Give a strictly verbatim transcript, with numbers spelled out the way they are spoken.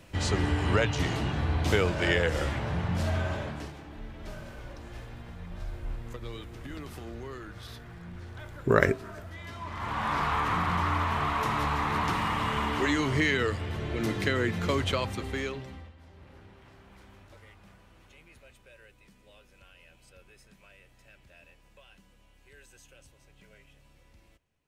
So Reggie filled the air. For those beautiful words. Right. Were you here when we carried Coach off the field? Okay, Jamie's much better at these vlogs than I am, so this is my attempt at it. But here's the stressful situation.